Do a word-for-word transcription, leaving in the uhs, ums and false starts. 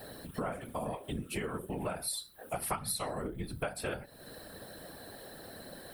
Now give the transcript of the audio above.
Proud are endurable less, a fast sorrow is better.